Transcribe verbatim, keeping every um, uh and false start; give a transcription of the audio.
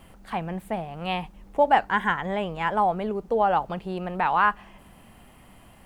ไขมันแฝงไงพวกแบบอาหารอะไรอย่างเงี้ยเราไม่รู้ตัวหรอกบางทีมันแบบว่า